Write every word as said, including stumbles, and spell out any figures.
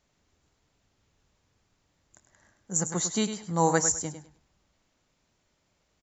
запустить новости